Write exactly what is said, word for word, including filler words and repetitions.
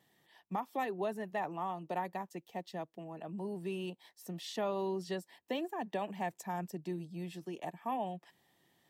My flight wasn't that long, but I got to catch up on a movie, some shows, just things I don't have time to do usually at home.